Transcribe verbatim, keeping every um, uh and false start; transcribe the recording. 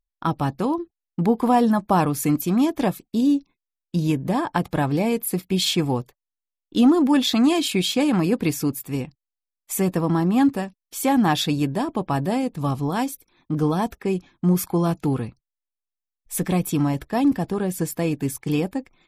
А потом буквально пару сантиметров, и еда отправляется в пищевод. И мы больше не ощущаем ее присутствие. С этого момента вся наша еда попадает во власть гладкой мускулатуры. Сократимая ткань, которая состоит из клеток,